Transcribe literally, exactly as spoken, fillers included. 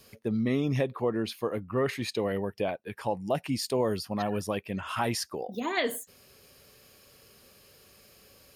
the main headquarters for a grocery store I worked at. It called Lucky Stores when I was like in high school. Yes.